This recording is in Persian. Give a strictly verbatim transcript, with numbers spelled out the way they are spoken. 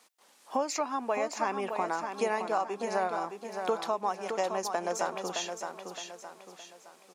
حوض رو هم باید تعمیر کنم. یه رنگ آبی بذارم. دو تا ماهی قرمز بندازم توش.